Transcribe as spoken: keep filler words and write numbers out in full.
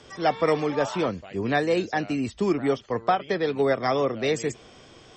La promulgación de una ley antidisturbios por parte del gobernador de ese estado